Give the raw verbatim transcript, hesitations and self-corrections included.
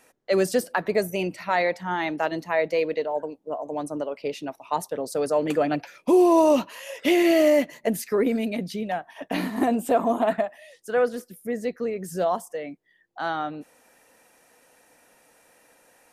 it was just because the entire time, that entire day, we did all the all the ones on the location of the hospital. So it was all me going like, oh, yeah, and screaming at Gina. And so, uh, so that was just physically exhausting. Um,